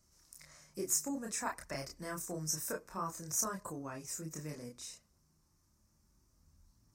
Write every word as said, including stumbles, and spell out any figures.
Its former trackbed now forms a footpath and cycleway through the village.